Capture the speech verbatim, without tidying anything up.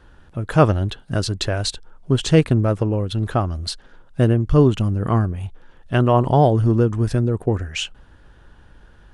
A covenant, as a test, was taken by the lords and commons, and imposed on their army, and on all who lived within their quarters.